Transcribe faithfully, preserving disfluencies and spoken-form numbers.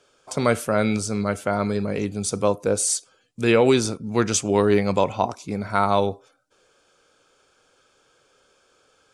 To my friends and my family and my agents about this, they always were just worrying about hockey and how